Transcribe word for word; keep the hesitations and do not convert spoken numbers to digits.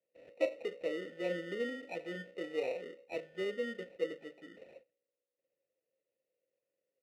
spectacle when leaning against the wall, observing the celebrities.